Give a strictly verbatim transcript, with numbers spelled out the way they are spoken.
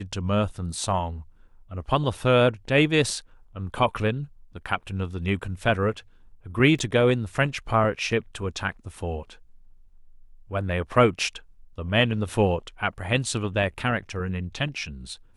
to mirth and song, and upon the third, Davis and Coquelin, the captain of the new Confederate, agreed to go in the French pirate ship to attack the fort. When they approached, the men in the fort, apprehensive of their character and intentions,